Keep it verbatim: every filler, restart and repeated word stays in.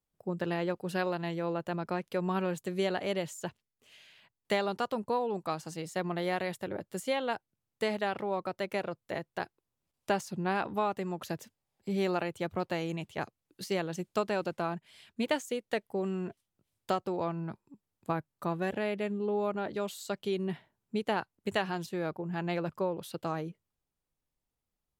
kuuntelee joku sellainen, jolla tämä kaikki on mahdollisesti vielä edessä. Teillä on Tatun koulun kanssa siis semmoinen järjestely, että siellä tehdään ruoka, te kerrotte, että tässä on nämä vaatimukset, hiilarit ja proteiinit ja siellä sitten toteutetaan. Mitäs sitten, kun Tatu on vaikka kavereiden luona jossakin, mitä, mitä hän syö, kun hän ei ole koulussa tai